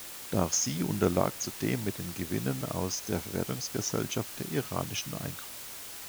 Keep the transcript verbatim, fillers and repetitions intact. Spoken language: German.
Darcy unterlag zudem mit den Gewinnen aus der Verwertungsgesellschaft der iranischen Einkommen.